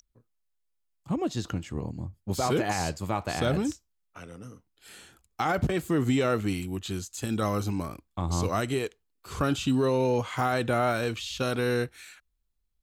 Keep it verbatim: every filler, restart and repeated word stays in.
How much is Crunchyroll a month? Without Six? the ads. Without the Seven? ads. I don't know. I pay for V R V, which is ten dollars a month. Uh-huh. So I get Crunchyroll, High Dive, Shudder.